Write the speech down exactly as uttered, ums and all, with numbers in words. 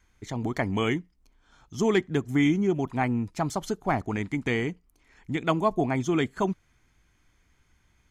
trong bối cảnh mới. Du lịch được ví như một ngành chăm sóc sức khỏe của nền kinh tế. Những đóng góp của ngành du lịch không